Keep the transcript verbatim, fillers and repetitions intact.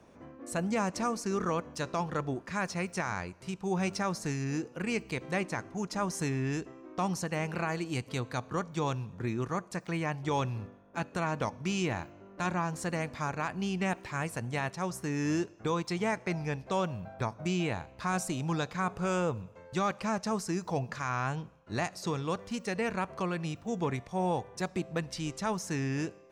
สัญญาเช่าซื้อรถจะต้องระบุค่าใช้จ่ายที่ผู้ให้เช่าซื้อเรียกเก็บได้จากผู้เช่าซื้อต้องแสดงรายละเอียดเกี่ยวกับรถยนต์หรือรถจักรยานยนต์อัตราดอกเบี้ยตารางแสดงภาระหนี้แนบท้ายสัญญาเช่าซื้อโดยจะแยกเป็นเงินต้นดอกเบี้ยภาษีมูลค่าเพิ่มยอดค่าเช่าซื้อคงค้างและส่วนลดที่จะได้รับกรณีผู้บริโภคจะปิดบัญชีเช่าซื้อ